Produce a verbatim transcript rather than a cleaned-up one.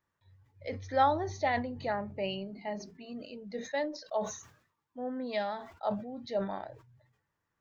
Its longest-standing campaign has been in defense of Mumia Abu-Jamal.